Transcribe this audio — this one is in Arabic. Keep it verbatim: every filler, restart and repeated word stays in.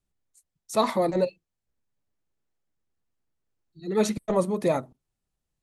صح ولا انا؟ انا ماشي كده مظبوط يعني؟